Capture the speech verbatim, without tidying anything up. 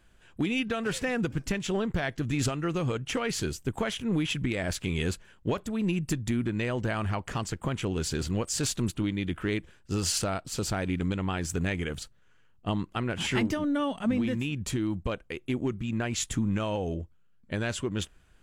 We need to understand the potential impact of these under-the-hood choices. The question we should be asking is, what do we need to do to nail down how consequential this is, and what systems do we need to create as a society to minimize the negatives? Um, I'm not sure I don't know. I mean, we need to, but it would be nice to know, and that's what Mister